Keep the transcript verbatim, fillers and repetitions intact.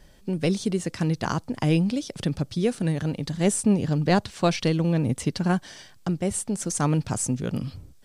welche dieser Kandidaten eigentlich auf dem Papier von ihren Interessen, ihren Wertevorstellungen et cetera am besten zusammenpassen würden.